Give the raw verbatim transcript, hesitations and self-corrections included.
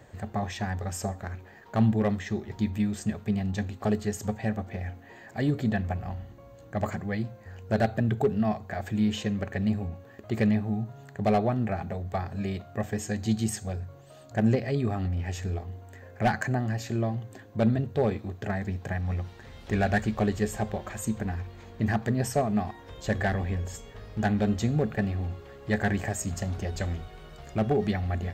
ka pau shai ba sarkar kamburam shu yaki views ni opinion jang ki colleges bapher bapher ayu ki dan panong ka bakhat wei ladap pendukut no ka affiliation bat kanehu di kanehu ka balawan ra dauba lead professor Gigi Swell kan le ayu hang mi hasilong ra khanang hasilong ban mentoi utrai ri trai muluk di ladaki colleges hapo khasi penar in hapenya so no Chagaro Hills dang don jingmut kanehu yakari khasi jangtia jongi labo biang madia